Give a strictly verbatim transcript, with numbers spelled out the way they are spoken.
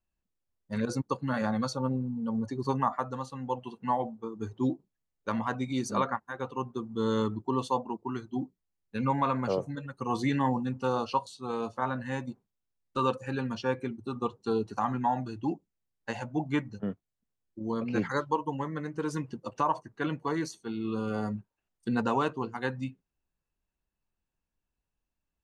يعني لازم تقنع، يعني مثلا لما تيجي تقنع حد مثلا برضه تقنعه ب- بهدوء. لما حد يجي مم. يسألك عن حاجة ترد ب- بكل صبر وكل هدوء. لأن هم لما اه. يشوفوا منك الرزينة وإن أنت شخص فعلا هادي، تقدر تحل المشاكل، بتقدر ت- تتعامل معاهم بهدوء، هيحبوك جدا. مم. ومن اكيد. الحاجات برضه مهمة إن أنت لازم تبقى بتعرف تتكلم كويس في ال- في الندوات والحاجات دي.